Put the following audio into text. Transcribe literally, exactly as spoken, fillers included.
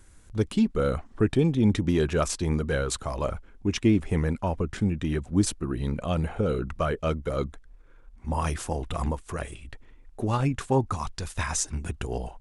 The keeper, pretending to be adjusting the bear's collar, which gave him an opportunity of whispering unheard by Uggug, "My fault, I'm afraid. Quite forgot to fasten the door.